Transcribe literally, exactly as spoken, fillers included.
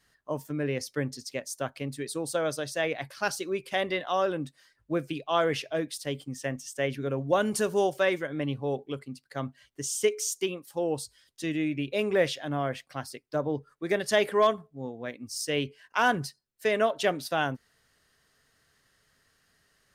of familiar sprinters to get stuck into. It's also, as I say, a classic weekend in Ireland with the Irish Oaks taking centre stage. We've got a one to four favourite in Mini Hawk looking to become the sixteenth horse to do the English and Irish Classic double. We're going to take her on. We'll wait and see. And fear not, Jumps fans.